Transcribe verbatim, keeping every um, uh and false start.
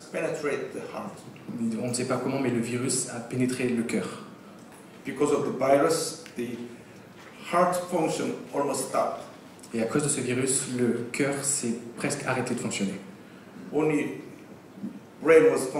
Penetrate the heart. On ne sait pas comment, mais le virus a pénétré le cœur. Because of the virus, the heart function almost stopped. Et à cause de ce virus, le cœur s'est presque arrêté de fonctionner. Only brain was